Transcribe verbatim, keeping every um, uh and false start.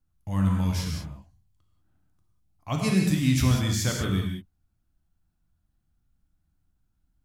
or an emotional. I'll get into each one of these separately.